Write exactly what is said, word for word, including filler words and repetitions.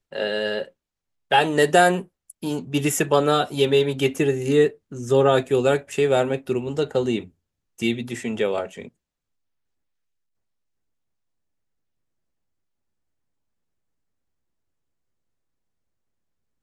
Ee, Ben neden in- birisi bana yemeğimi getir diye zoraki olarak bir şey vermek durumunda kalayım diye bir düşünce var çünkü.